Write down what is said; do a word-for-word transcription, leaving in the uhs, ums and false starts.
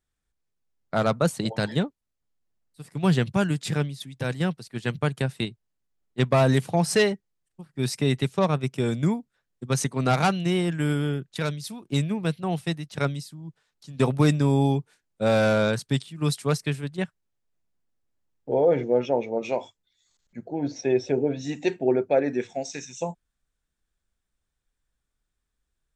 À la base, c'est Ouais. italien. Sauf que moi, j'aime pas le tiramisu italien parce que j'aime pas le café. Et bah, les Français, je trouve que ce qui a été fort avec euh, nous, et bah, c'est qu'on a ramené le tiramisu et nous, maintenant, on fait des tiramisu Kinder Bueno, euh, Speculoos, tu vois ce que je veux dire? Ouais, ouais, je vois le genre, je vois le genre. Du coup, c'est c'est revisité pour le palais des Français, c'est ça?